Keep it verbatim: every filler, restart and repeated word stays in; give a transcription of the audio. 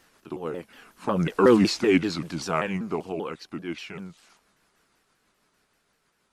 the way. From the early stages of designing the whole expedition,